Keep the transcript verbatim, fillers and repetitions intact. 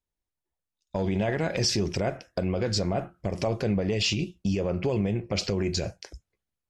El vinagre és filtrat, emmagatzemat per tal que envelleixi i, eventualment, pasteuritzat.